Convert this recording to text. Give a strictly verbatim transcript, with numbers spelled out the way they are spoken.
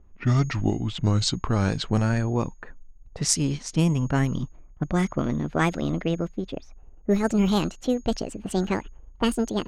Judge, what was my surprise when I awoke? To see, standing by me, a black woman of lively and agreeable features, who held in her hand two bitches of the same color, fastened together,